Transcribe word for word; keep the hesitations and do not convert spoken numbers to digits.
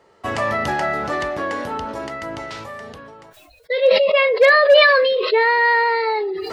这里是讲究标名山。